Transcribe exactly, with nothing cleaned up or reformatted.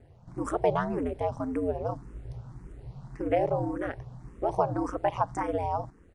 หนูเข้าไปนั่งอยู่ในใจคนดูเลยลูกถึงได้รู้น่ะว่าคนดูเขาประทับใจแล้ว